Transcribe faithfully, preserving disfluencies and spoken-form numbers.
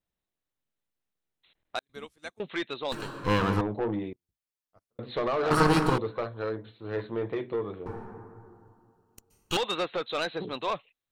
Ah, liberou filé com fritas ontem. É, mas eu não comi. Tradicional eu já comi todas, tá? Já, já experimentei todas. Já. Todas as tradicionais você experimentou?